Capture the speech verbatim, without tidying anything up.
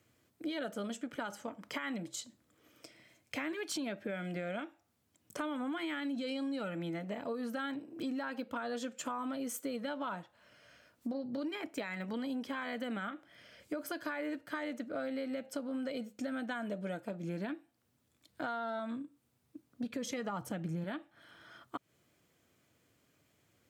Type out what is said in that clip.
Yaratılmış bir platform. Kendim için. Kendim için yapıyorum diyorum. Tamam ama yani yayınlıyorum yine de. O yüzden illaki paylaşıp çoğalma isteği de var. Bu, bu net yani. Bunu inkar edemem. Yoksa kaydedip kaydedip öyle laptopumda editlemeden de bırakabilirim. Um, bir köşeye de atabilirim.